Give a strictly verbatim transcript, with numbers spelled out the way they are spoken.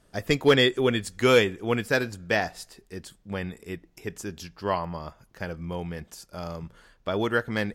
I think when it when it's good, when it's at its best, it's when it hits its drama kind of moments. Um, but I would recommend